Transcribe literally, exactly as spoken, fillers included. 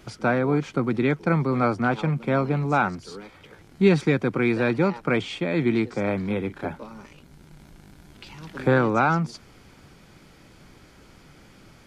настаивают, чтобы директором был назначен Келвин Ланс. Если это произойдет, прощай, Великая Америка. Кэл Ланс